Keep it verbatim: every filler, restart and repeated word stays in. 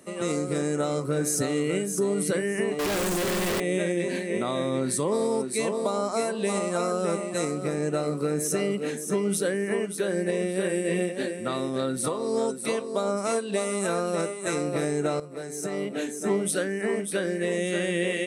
राह से गुजर कर नाज़ों के पाले आते हैं, राह से गुजर करे नाज़ों के पाले आते हैं, राह से गुजर करे।